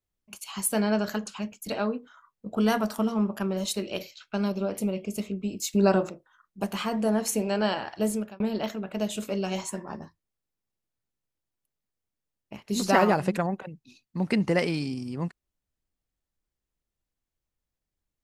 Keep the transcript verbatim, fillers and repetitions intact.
كنت حاسه ان انا دخلت في حاجات كتير قوي، وكلها بدخلها وما بكملهاش للاخر. فانا دلوقتي مركزه في البي اتش بي لارافيل، بتحدى نفسي ان انا لازم اكملها للاخر، بعد كده اشوف ايه اللي هيحصل بعدها. مالكيش بصي عادي على دعوه. فكره، ممكن ممكن تلاقي ممكن